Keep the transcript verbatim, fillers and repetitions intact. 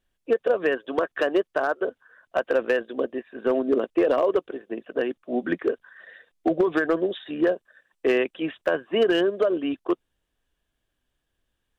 E através de uma canetada, através de uma decisão unilateral da Presidência da República, o governo anuncia é, que está zerando a alíquota